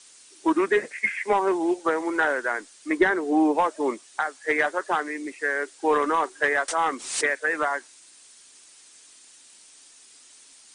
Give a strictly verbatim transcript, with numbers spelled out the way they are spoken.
حدود شش ماه حقوق بهمون ندادن. میگن حقوقاتون از هیئت‌ها تامین میشه، کرونا هیئت‌ها هم هیئت‌های